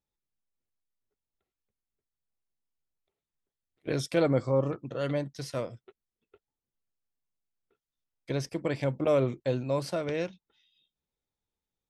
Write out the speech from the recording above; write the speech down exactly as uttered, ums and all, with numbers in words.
¿Crees que a lo mejor realmente sabe? ¿Crees que, por ejemplo, el, el no saber